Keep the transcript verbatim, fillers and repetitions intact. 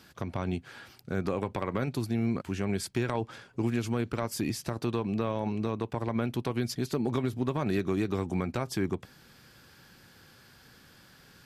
kampanii do Europarlamentu, z nim później on mnie wspierał również w mojej pracy i startu do, do, do, do parlamentu, to więc jestem ogromnie zbudowany jego, jego argumentacją, jego